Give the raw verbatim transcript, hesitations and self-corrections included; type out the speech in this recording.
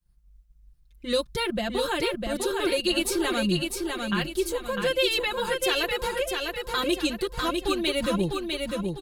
লোকটার ব্যবহারে প্রচন্ড রেগে গেছিলাম আমি আর কিছুক্ষণ যদি এই ব্যবহার চালাতে থাকে চালাতে থাকে আমি কিন্তু থাপ্পড় মেরে দেব মেরে দেব